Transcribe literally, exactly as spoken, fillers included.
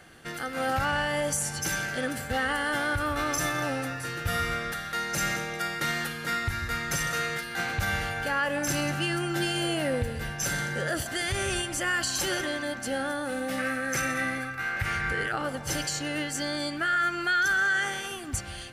I'm lost and I'm found. Got a rearview mirror of things I shouldn't have done, but all the pictures in my mind